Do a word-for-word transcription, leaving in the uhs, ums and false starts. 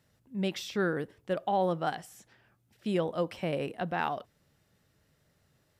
make sure that all of us feel okay about